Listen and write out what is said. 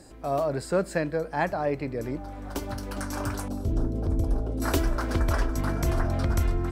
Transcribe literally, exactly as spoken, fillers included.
uh, a research center at I I T Delhi.